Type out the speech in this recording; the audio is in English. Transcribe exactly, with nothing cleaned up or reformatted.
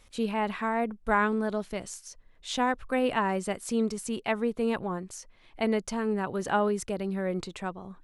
She had hard, brown little fists, sharp gray eyes that seemed to see everything at once, and a tongue that was always getting her into trouble.